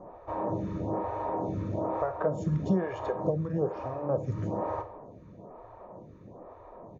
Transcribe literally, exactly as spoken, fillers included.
Проконсультируешься, помрешь нафиг.